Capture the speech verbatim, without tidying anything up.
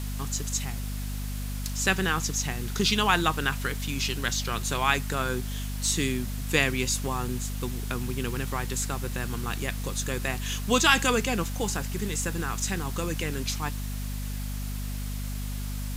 out of ten. seven out of ten. Because you know I love an Afro-fusion restaurant, so I go to various ones, and um, you know, whenever I discover them, I'm like, yep, got to go there. Would I go again? Of course, I've given it seven out of ten. I'll go again and try